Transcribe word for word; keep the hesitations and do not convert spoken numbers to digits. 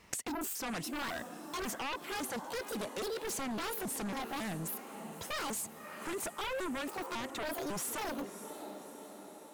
It was so much more. And it's all priced at fifty to eighty percent less than some of our brands. Plus, it's only worth the factor that you save